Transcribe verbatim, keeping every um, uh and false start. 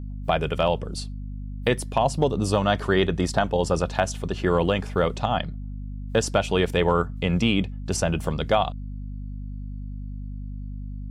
by the developers. It's possible that the Zonai created these temples as a test for the hero Link throughout time, especially if they were, indeed, descended from the god.